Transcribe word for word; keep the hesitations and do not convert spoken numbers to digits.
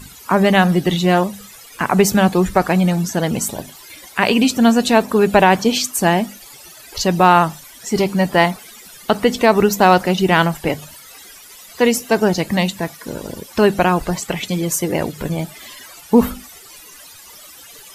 aby nám vydržel a aby jsme na to už pak ani nemuseli myslet. A i když to na začátku vypadá těžce, třeba si řeknete, od teďka budu vstávat každý ráno v pět. To, když si to takhle řekneš, tak to vypadá úplně strašně děsivě, úplně uf.